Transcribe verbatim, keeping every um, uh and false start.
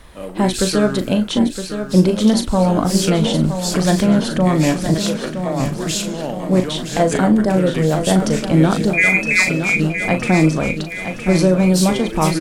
has preserved an ancient, indigenous poem of his nation, presenting the storm myth, and which, as undoubtedly authentic and not different, I translate, preserving as much as possible